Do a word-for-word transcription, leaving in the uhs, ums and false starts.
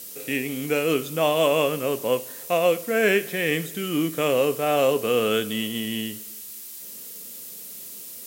King, there's none above our great James, Duke of Albany.